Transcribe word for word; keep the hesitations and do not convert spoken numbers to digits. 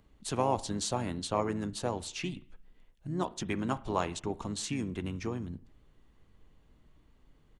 of art and science are in themselves cheap, and not to be monopolized or consumed in enjoyment.